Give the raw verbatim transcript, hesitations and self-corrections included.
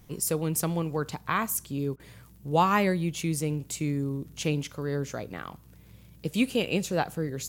So when someone were to ask you, why are you choosing to change careers right now? If you can't answer that for your,